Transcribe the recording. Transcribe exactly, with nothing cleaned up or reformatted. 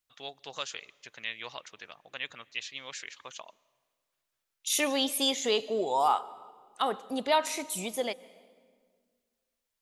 多多喝水，这肯定有好处，对吧？我感觉可能也是因为我水喝少了。吃 V C 水果哦，你不要吃橘子类。